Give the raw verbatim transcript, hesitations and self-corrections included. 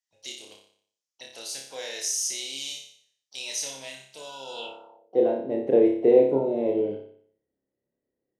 título. Entonces, pues sí, en ese momento que la- me entrevisté con el,